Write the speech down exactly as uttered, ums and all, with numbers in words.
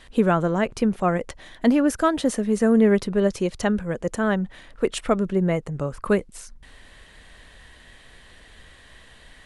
He rather liked him for it, and he was conscious of his own irritability of temper at the time, which probably made them both quits.